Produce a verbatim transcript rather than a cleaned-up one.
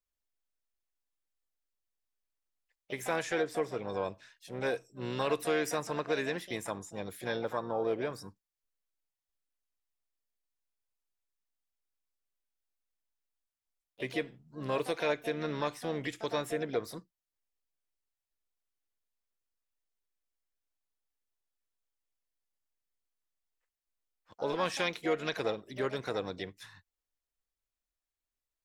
Peki sana şöyle bir soru sorayım o zaman. Şimdi Naruto'yu sen sonuna kadar izlemiş bir insan mısın? Yani finaline falan ne oluyor biliyor musun? Peki Naruto karakterinin maksimum güç potansiyelini biliyor musun? O zaman şu anki gördüğüne kadar, gördüğün kadarını diyeyim.